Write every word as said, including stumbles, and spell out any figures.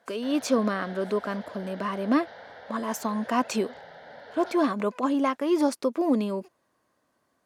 कै छेउमा हाम्रो दोकान खोल्ने बारेमा मलाई शङ्का थियो र त्यो हाम्रो पहिलाकै जस्तो पो हुने हो।